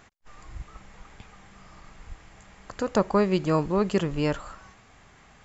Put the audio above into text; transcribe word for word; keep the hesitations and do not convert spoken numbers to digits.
кто такой видеоблогер вверх